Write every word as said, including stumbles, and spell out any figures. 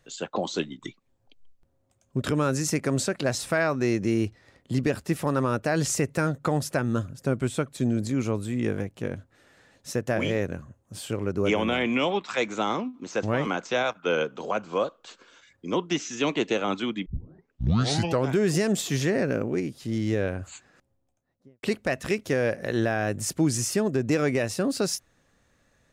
se consolider. Autrement dit, c'est comme ça que la sphère des, des libertés fondamentales s'étend constamment. C'est un peu ça que tu nous dis aujourd'hui avec euh, cet arrêt oui. là, sur le droit de vote. Et on a un autre exemple, mais cette oui. fois en matière de droit de vote. Une autre décision qui a été rendue au début. Oui, c'est ton deuxième sujet, là, oui, qui euh, implique, Patrick, euh, la disposition de dérogation. Ça, c'est